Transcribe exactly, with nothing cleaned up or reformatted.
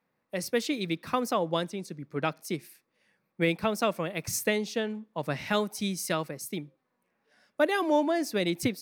especially if it comes out of wanting to be productive, when it comes out from an extension of a healthy self-esteem. But there are moments when it tips